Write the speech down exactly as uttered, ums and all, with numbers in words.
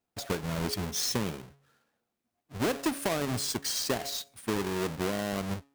right now is insane. What defines success for the LeBron